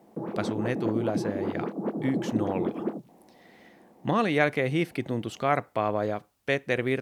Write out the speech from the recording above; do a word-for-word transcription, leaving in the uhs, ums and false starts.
sun etu yläseen ja yksi nolla. Maalin jälkeen H I F K tuntui skarppaavan ja Peter Virtanen